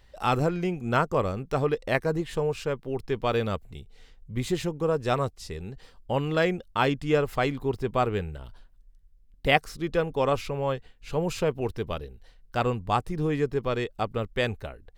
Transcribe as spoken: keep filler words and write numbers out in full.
আধার link না করান তাহলে একাধিক সমস্যায় পড়তে পারেন আপনি। বিশেষজ্ঞরা জানাচ্ছেন, অনলাইন আইটিআর ফাইল করতে পারবেন না। ট্যাক্স রিটার্ন করার সময় সমস্যায় পড়তে পারেন, কারণ বাতিল হয়ে যেতে পারে আপনার প্যান কার্ড।